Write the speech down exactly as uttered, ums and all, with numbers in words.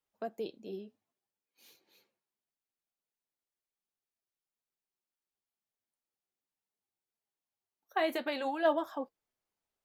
ปกติดี ใครจะไปรู้ล่ะว่าเขา